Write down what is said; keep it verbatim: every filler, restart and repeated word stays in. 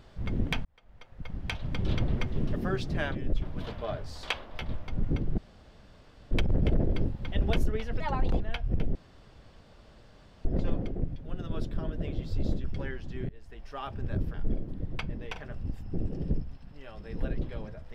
Our first tap with a buzz. And what's the reason for doing that? So one of the most common things you see players do is they drop in that frame and they kind of, you know, they let it go without thinking.